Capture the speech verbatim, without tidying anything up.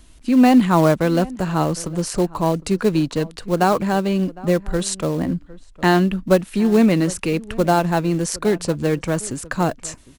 Few men, however, left the house of the so-called Duke of Egypt without having their purse stolen, and but few women escaped without having the skirts of their dresses cut.